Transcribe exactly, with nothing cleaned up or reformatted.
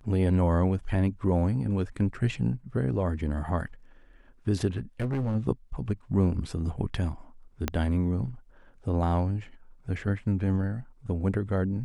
Leonora, with panic growing and with contrition very large in her heart, visited every one of the public rooms of the hotel, the dining room, the lounge, the Schurtenwimmer, the winter garden,